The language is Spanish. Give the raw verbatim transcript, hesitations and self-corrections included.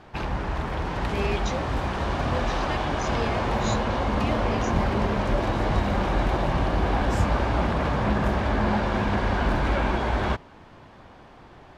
De hecho, muchos la consideran un suburbio de Estambul.